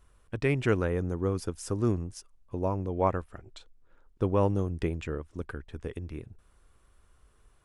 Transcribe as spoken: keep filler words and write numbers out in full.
A danger lay in the rows of saloons along the waterfront, the well-known danger of liquor to the Indian.